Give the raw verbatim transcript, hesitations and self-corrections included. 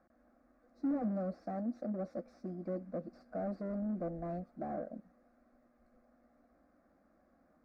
He had no sons and was succeeded by his cousin, the ninth Baron.